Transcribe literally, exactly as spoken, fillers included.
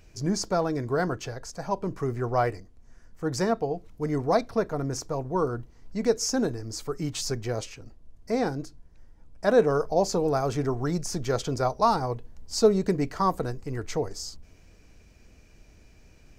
new spelling and grammar checks to help improve your writing. For example, when you right-click on a misspelled word, you get synonyms for each suggestion. And Editor also allows you to read suggestions out loud so you can be confident in your choice.